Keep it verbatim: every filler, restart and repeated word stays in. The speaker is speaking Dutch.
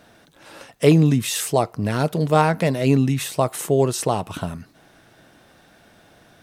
Eén liefst vlak na het ontwaken en één liefst vlak voor het slapen gaan.